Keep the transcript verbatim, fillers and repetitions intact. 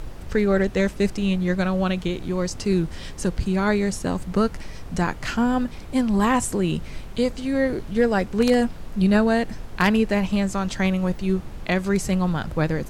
pre-ordered their fifty and you're going to want to get yours too. So P R yourself book dot com. And lastly, if you're you're like, Leah, you know what? I need that hands-on training with you every single month, whether it's